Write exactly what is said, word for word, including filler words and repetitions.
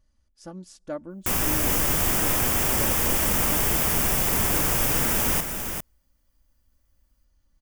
Some stubborn